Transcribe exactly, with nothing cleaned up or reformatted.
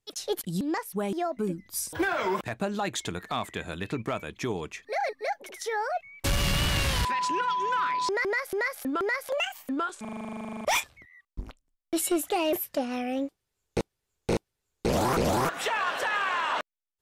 It's, it's, you must wear your boots. No! Peppa likes to look after her little brother, George. Look, look, George. That's not nice. Must, must, must, must, must. This is getting scaring.